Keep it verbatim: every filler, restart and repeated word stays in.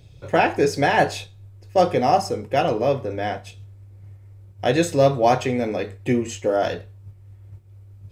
Practice match. It's fucking awesome. Gotta love the match. I just love watching them, like, do stride.